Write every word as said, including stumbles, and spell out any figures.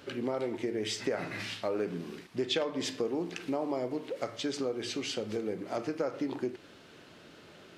Mare închereștean al lemnului. De ce au dispărut? N-au mai avut acces la resursa de lemn. Atâta timp cât